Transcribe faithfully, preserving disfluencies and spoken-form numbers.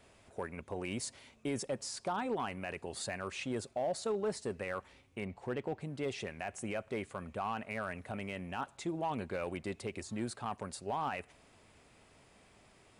according to police, is at Skyline Medical Center. She is also listed there in critical condition. That's the update from Don Aaron coming in not too long ago. We did take his news conference live.